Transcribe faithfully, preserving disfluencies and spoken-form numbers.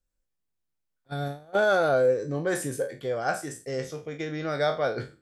Ah, no, hombre, si es- que va, si es- eso fue que vino acá para